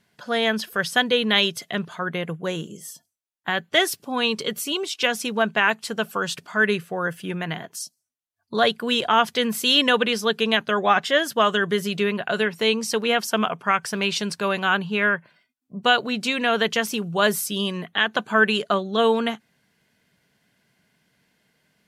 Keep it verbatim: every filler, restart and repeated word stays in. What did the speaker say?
plans for Sunday night and parted ways. At this point, it seems Jesse went back to the first party for a few minutes. Like we often see, nobody's looking at their watches while they're busy doing other things, so we have some approximations going on here. But we do know that Jesse was seen at the party alone.